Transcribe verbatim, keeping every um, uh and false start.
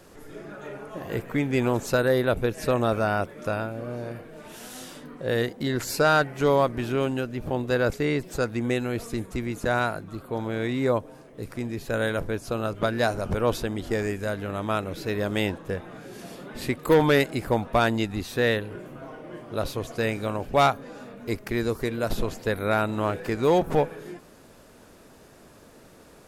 e quindi non sarei la persona adatta. Eh, il saggio ha bisogno di ponderatezza, di meno istintività di come ho io, e quindi sarei la persona sbagliata. Però se mi chiede di dargli una mano seriamente, siccome i compagni di S E L la sostengono qua e credo che la sosterranno anche dopo,